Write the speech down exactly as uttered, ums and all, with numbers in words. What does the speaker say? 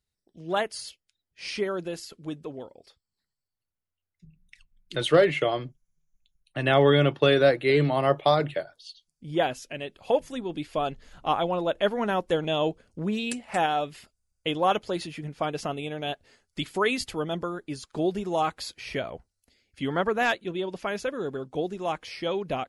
let's share this with the world. That's right, Sean. And now we're going to play that game on our podcast. Yes, and it hopefully will be fun. Uh, I want to let everyone out there know we have a lot of places you can find us on the internet. The phrase to remember is Goldilocks Show. If you remember that, you'll be able to find us everywhere. We're goldilocks show dot